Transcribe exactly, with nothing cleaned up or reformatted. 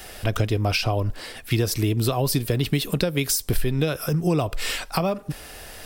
Dann könnt ihr mal schauen, wie das Leben so aussieht, wenn ich mich unterwegs befinde im Urlaub. Aber